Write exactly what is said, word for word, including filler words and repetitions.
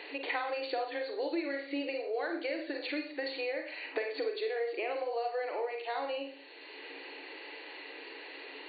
The county shelters will be receiving warm gifts and treats this year thanks to a generous animal lover in Horry County.